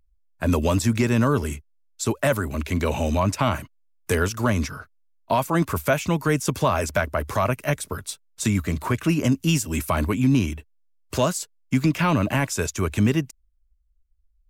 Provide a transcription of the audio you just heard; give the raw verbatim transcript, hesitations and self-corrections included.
and the ones who get in early so everyone can go home on time. There's Grainger, offering professional-grade supplies backed by product experts so you can quickly and easily find what you need. Plus, you can count on access to a committed